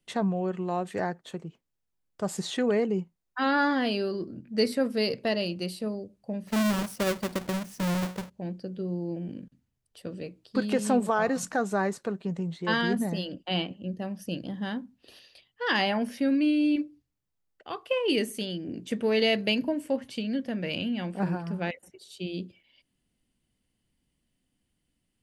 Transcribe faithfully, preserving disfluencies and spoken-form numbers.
de amor, Love Actually. Tu assistiu ele? Ah, eu. Deixa eu ver. Peraí, deixa eu confirmar se é o que eu tô pensando por conta do. Deixa eu ver Porque são aqui. vários casais, pelo que eu entendi ali, Ah, né? sim, é. Então, sim, aham. Ah, é um filme ok, assim. Tipo, ele é bem confortinho também. É um filme que tu Aham. vai assistir.